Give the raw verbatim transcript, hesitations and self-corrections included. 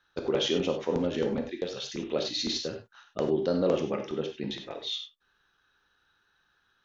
Decoracions amb formes geomètriques d'estil classicista al voltant de les obertures principals.